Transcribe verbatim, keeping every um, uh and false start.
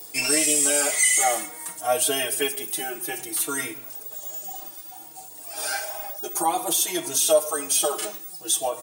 In reading that from Isaiah fifty-two and fifty-three, the prophecy of the suffering servant was what